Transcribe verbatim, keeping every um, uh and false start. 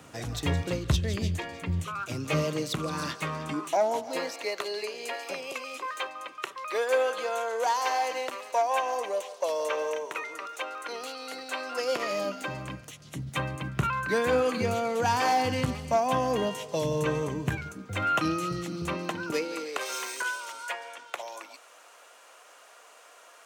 like to play trick, and that is why you always get licked. Girl, you're riding for a fall. Mm, well, girl, you're riding for a fall. Mm.